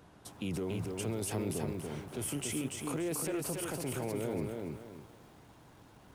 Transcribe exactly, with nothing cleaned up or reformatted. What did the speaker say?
이 동, 저는 삼 동. 근데 솔직히 코리아 셋업스 같은 경우는